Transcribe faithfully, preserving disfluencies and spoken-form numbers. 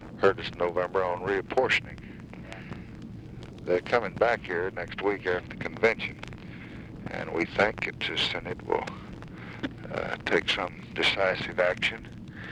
heard us in November on reapportioning. They're coming back here next week after the convention, and we think that the Senate will uh, take some decisive action